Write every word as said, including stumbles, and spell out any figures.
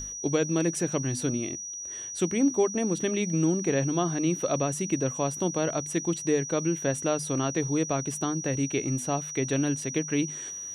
उबैद मलिक से खबरें सुनिए। सुप्रीम कोर्ट ने मुस्लिम लीग नून के रहनुमा हनीफ अब्बासी की दरख्वास्तों पर अब से कुछ देर कबल फैसला सुनाते हुए पाकिस्तान तहरीक इंसाफ के जनरल सेक्रेटरी